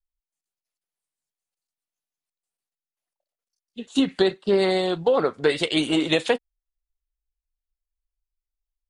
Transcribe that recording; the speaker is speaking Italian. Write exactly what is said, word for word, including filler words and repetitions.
Sì, perché, buono, beh, cioè, in in effetti